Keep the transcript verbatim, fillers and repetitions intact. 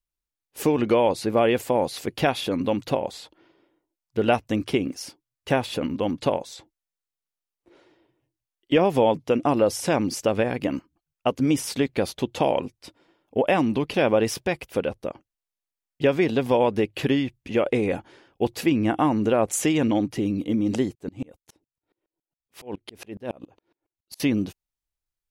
Full gas i varje fas, för cashen de tas. The Latin Kings, cashen de tas. Jag har valt den allra sämsta vägen, att misslyckas totalt och ändå kräva respekt för detta. Jag ville vara det kryp jag är och tvinga andra att se någonting i min litenhet. Folke Fridell, synd